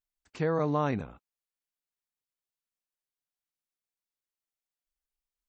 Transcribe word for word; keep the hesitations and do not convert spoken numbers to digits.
Carolina.